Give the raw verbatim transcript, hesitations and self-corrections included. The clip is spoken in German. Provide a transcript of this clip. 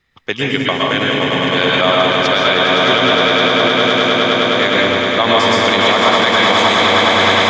nach Berlin gefahren bin und äh, da zwei, drei Stunden äh, damals ist über den Tag